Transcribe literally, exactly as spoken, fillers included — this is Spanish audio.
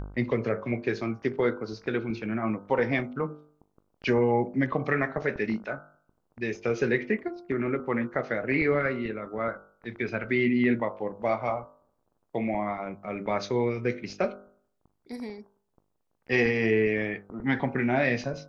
encontrar como que son el tipo de cosas que le funcionan a uno. Por ejemplo, yo me compré una cafeterita de estas eléctricas que uno le pone el café arriba y el agua empieza a hervir y el vapor baja como a- al vaso de cristal. Ujú. Eh, me compré una de esas